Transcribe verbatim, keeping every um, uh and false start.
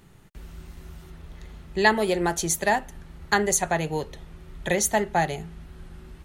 L'amo i el magistrat han desaparegut, resta el pare.